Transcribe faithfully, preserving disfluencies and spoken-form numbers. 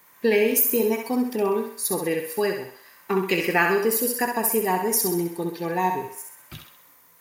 Place tiene control sobre el fuego, aunque el grado de sus capacidades son incontrolables.